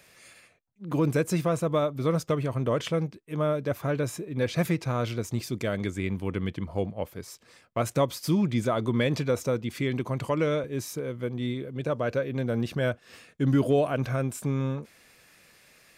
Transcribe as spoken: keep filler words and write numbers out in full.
Grundsätzlich war es aber, besonders glaube ich auch in Deutschland, immer der Fall, dass in der Chefetage das nicht so gern gesehen wurde mit dem Homeoffice. Was glaubst du, diese Argumente, dass da die fehlende Kontrolle ist, wenn die MitarbeiterInnen dann nicht mehr im Büro antanzen?